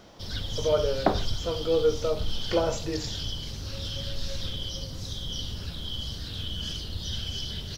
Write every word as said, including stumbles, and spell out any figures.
about uh, some girls and stuff, plus this.